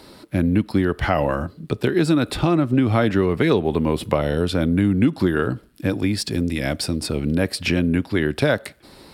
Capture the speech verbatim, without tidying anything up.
and nuclear power, but there isn't a ton of new hydro available to most buyers, and new nuclear, at least in the absence of next-gen nuclear tech,